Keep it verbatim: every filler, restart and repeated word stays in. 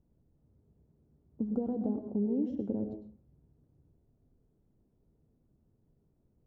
в города умеешь играть